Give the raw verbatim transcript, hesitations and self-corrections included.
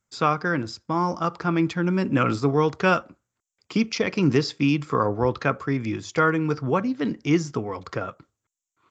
soccer and a small upcoming tournament known as the World Cup. Keep checking this feed for our World Cup previews, starting with what even is the World Cup?